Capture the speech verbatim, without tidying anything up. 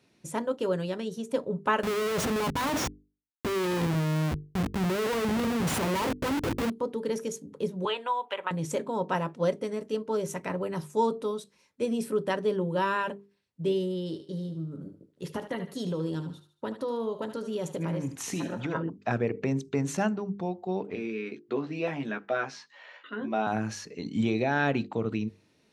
Pensando que, bueno, ya me dijiste un par de días en La Paz, eh, y y luego irme a instalar, ¿cuánto tiempo tú crees que es es bueno permanecer como para poder tener tiempo de sacar buenas fotos, de disfrutar del lugar, de, em, estar tranquilo, digamos? ¿Cuánto cuántos días te Mm, parece que sea sí, yo, razonable? a ver, pens pensando un poco, eh, dos días en La Paz, Ajá. más, eh, llegar y coordinar.